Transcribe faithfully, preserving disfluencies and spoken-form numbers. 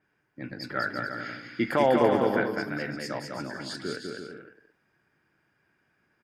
in his garden. He called over the fifth and made himself understood.